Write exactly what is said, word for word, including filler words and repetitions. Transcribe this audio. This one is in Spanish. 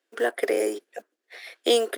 crédito.